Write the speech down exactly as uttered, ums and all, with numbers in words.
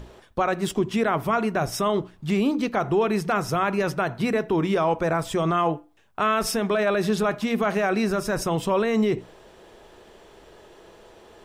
para discutir a validação de indicadores das áreas da diretoria operacional. A Assembleia Legislativa realiza a sessão solene